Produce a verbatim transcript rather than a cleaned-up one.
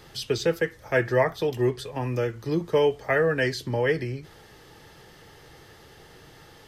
specific hydroxyl groups on the glucopyranose moiety.